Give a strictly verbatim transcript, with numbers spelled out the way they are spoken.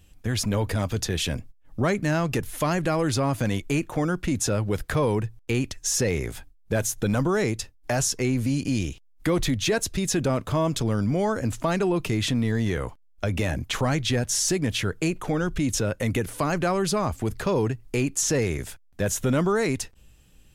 There's no competition. Right now, get five dollars off any eight-corner pizza with code eight save. That's the number eight, S A V E. Go to jets pizza dot com to learn more and find a location near you. Again, try Jet's signature eight-corner pizza and get five dollars off with code eight save. That's the number eight,